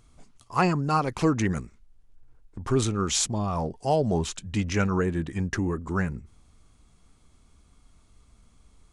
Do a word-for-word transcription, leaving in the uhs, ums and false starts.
I am not a clergyman." The prisoner's smile almost degenerated into a grin.